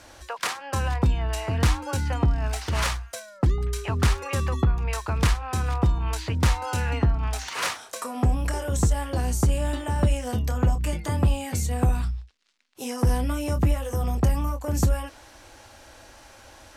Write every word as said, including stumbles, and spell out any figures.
Tocando la nieve, el agua se mueve, se. Yo cambio, tú cambio, cambiamos, no vamos y todo olvidamos, sí. Como un carrusel, así es la vida, todo lo que tenía se va. Yo gano, yo pierdo, no tengo consuelo.